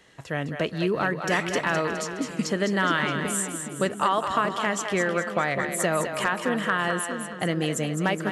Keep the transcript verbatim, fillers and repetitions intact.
Catherine, but you are decked out to the nines with all podcast gear required. So Catherine has an amazing microphone.